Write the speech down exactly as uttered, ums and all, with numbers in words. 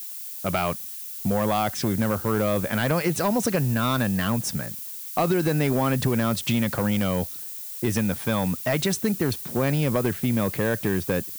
about Morlocks we've never heard of. And I don't, it's almost like a non-announcement other than they wanted to announce Gina Carano is in the film. I just think there's plenty of other female characters that